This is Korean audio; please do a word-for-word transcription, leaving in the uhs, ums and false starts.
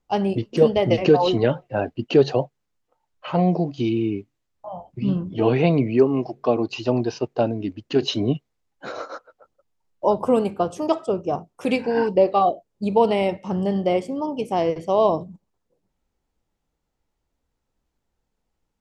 아니, 믿겨, 근데 내가 얼, 믿겨지냐? 야, 믿겨져? 한국이 어, 위- 음. 여행 위험 국가로 지정됐었다는 게 믿겨지니? 어, 그러니까 충격적이야. 그리고 내가 이번에 봤는데 신문 기사에서